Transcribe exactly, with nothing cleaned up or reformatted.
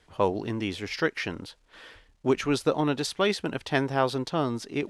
hole in these restrictions, which was that on a displacement of ten thousand tons, it